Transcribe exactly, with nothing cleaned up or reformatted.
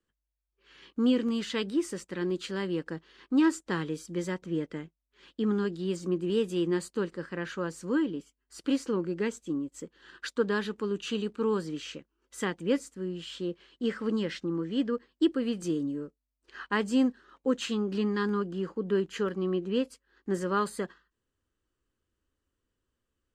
Мирные шаги со стороны человека не остались без ответа, и многие из медведей настолько хорошо освоились с прислугой гостиницы, что даже получили прозвище, соответствующие их внешнему виду и поведению. Один очень длинноногий и худой черный медведь назывался